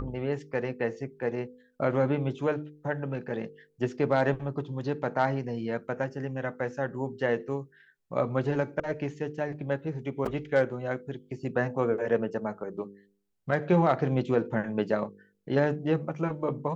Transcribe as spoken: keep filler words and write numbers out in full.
निवेश करें, कैसे करें, और वह भी म्यूचुअल फंड में करें जिसके बारे में कुछ मुझे पता ही नहीं है। पता चले मेरा पैसा डूब जाए तो अ, मुझे लगता है कि इससे अच्छा है कि मैं फिक्स डिपॉजिट कर दूं या फिर किसी बैंक वगैरह में जमा कर दूं। मैं क्यों आखिर म्यूचुअल फंड में जाऊं? यह यह मतलब बहुत